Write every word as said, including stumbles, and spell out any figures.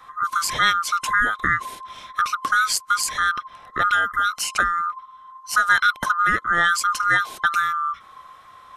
with his hands toward earth, and he placed this head on a white stone, so that it could not rise into life again.